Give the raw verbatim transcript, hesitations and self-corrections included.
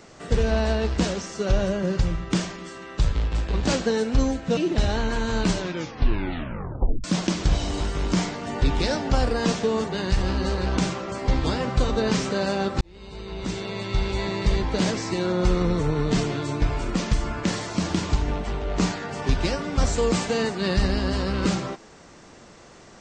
fracassar, com tal de nunca mirar, y quién va a reponer muerto de esta habitación, y quién va a sostener